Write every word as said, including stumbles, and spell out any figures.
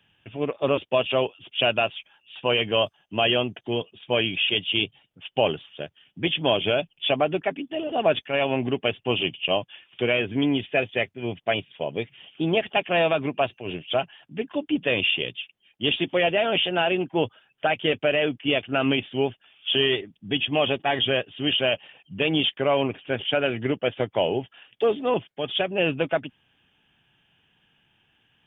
rozpoczął sprzedaż swojego majątku, swoich sieci w Polsce. Być może trzeba dokapitalizować Krajową Grupę Spożywczą, która jest w Ministerstwie Aktywów Państwowych i niech ta Krajowa Grupa Spożywcza wykupi tę sieć. Jeśli pojawiają się na rynku takie perełki jak Namysłów, czy być może także słyszę Danish Crown chce sprzedać Grupę Sokołów, to znów potrzebne jest dokapitalizowanie